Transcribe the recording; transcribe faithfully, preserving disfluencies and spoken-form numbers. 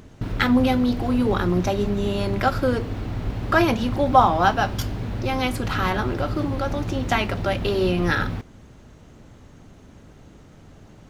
อ่ะมึงยังมีกูอยู่อ่ะมึงใจเย็นๆก็คือก็อย่างที่กูบอกว่าแบบยังไงสุดท้ายแล้วมันก็คือมึงก็ต้องจริงใจกับตัวเองอ่ะ